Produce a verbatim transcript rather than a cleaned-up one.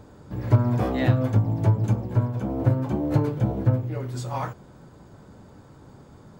Yeah. You know, with this oct.